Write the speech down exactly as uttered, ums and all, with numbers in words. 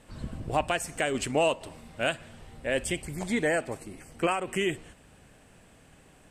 O rapaz que caiu de moto, né, é, tinha que vir direto aqui. Claro que